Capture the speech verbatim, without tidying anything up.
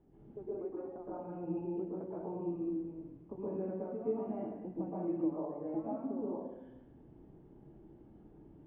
questa conversazione un paio di cose. Intanto